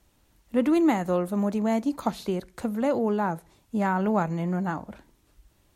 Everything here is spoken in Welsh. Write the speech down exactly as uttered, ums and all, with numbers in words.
Rydw i'n meddwl fy mod i wedi colli'r cyfle olaf i alw arnyn nhw nawr.